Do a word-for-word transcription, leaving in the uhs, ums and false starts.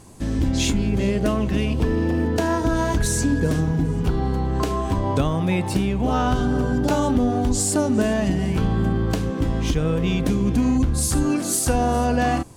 Je suis né dans le gris par accident, dans mes tiroirs, dans mon sommeil, joli doudou sous le soleil.